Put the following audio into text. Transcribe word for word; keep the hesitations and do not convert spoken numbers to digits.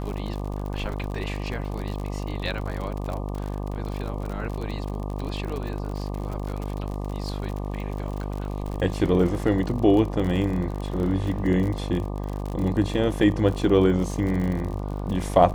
arborismo, achava que o trecho de arborismo em si ele era maior e tal, mas no final era arborismo, duas tirolesas e o rapel no final. Isso foi bem legal, cara. A tirolesa foi muito boa também, tirolesa gigante. Eu nunca tinha feito uma tirolesa assim, de fato,